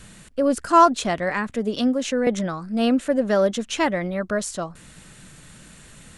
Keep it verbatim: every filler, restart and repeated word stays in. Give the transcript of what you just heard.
It was called Cheddar after the English original, named for the village of Cheddar near Bristol.